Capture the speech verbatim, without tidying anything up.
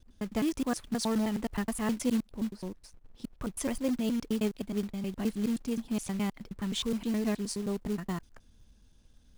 That was the sort of the past impulses. He puts wrestling named it and by lifting his hand and pushing her to slow back.